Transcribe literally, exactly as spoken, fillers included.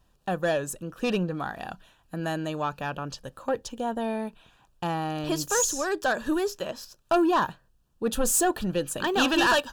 a rose, including DeMario. And then they walk out onto the court together, and... His first words are, "Who is this?" Oh, yeah. Which was so convincing. I know. Even he's at- like,